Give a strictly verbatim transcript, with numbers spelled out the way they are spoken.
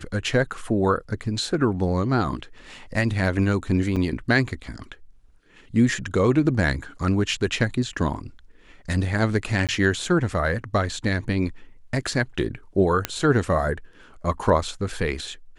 a check for a considerable amount and have no convenient bank account, you should go to the bank on which the check is drawn and have the cashier certify it by stamping "Accepted" or "Certified" across the face